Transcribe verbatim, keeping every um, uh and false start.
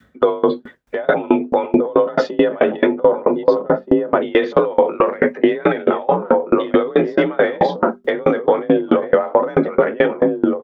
Con, con color así amarillento, color así amarillento, y eso lo, lo restriegan en la hoja, y luego encima de eso es donde ponen lo que va por dentro, el relleno, lo